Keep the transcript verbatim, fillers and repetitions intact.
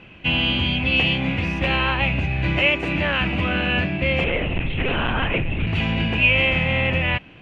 Besides, it's not worth it. Try. Yeah.